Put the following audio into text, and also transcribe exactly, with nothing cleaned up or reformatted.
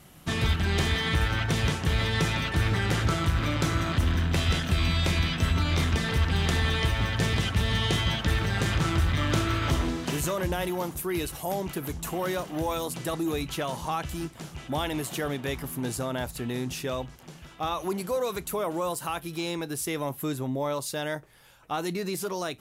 Zona ninety-one point three is home to Victoria Royals W H L hockey. My name is Jeremy Baker from the Zone Afternoon Show. Uh, when you go to a Victoria Royals hockey game at the Save on Foods Memorial Center, uh, they do these little like